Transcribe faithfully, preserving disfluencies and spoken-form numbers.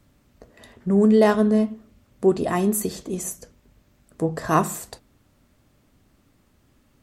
Nun lerne, wo die Einsicht ist, wo Kraft